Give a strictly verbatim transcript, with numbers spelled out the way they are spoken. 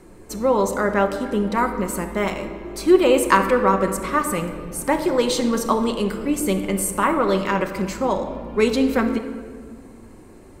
rules are about keeping darkness at bay. Two days after Robin's passing, speculation was only increasing and spiraling out of control, ranging from the